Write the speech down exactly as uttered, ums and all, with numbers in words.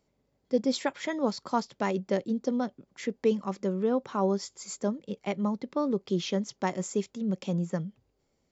The disruption was caused by the intermittent tripping of the rail power system at multiple locations by a safety mechanism.